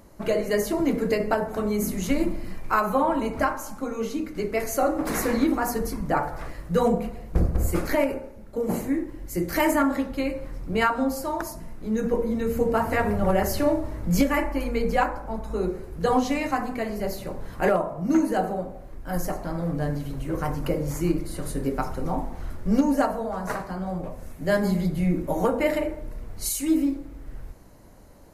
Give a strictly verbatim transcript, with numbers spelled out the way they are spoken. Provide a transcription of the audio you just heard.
La radicalisation n'est peut-être pas le premier sujet avant l'état psychologique des personnes qui se livrent à ce type d'acte. Donc, c'est très confus, c'est très imbriqué, mais à mon sens, il ne, il ne faut pas faire une relation directe et immédiate entre danger et radicalisation. Alors, nous avons un certain nombre d'individus radicalisés sur ce département, nous avons un certain nombre d'individus repérés, suivis,